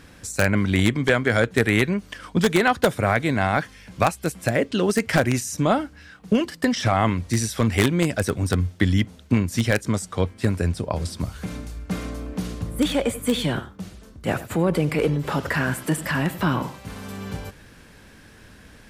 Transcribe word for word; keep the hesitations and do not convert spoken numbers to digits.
seinem Leben werden wir heute reden. Und wir gehen auch der Frage nach, was das zeitlose Charisma und den Charme dieses von Helmi, also unserem beliebten Sicherheitsmaskottchen, denn so ausmacht. Sicher ist sicher, der VordenkerInnen-Podcast des K f V.